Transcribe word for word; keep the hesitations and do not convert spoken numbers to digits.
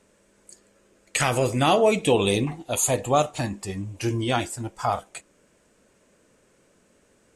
Cafodd naw oedolyn a phedwar plentyn driniaeth yn y parc.